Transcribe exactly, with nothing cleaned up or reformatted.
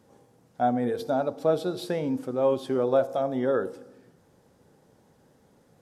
I mean, it's not a pleasant scene for those who are left on the earth.